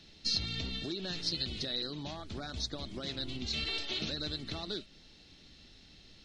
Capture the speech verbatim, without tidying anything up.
Wee Maxine and Dale, Mark, Rap, Scott, Raymond, they live in Carluke.